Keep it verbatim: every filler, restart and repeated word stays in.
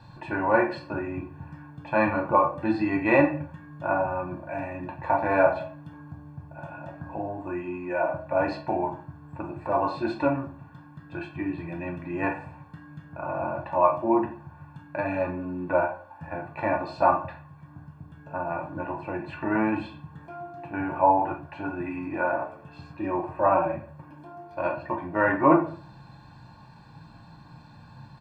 Two weeks the team have got busy again um, and cut out uh, all the uh, baseboard for the fella system, just using an M D F uh, type wood, and uh, have countersunked uh, metal thread screws to hold it to the uh, steel frame. So it's looking very good.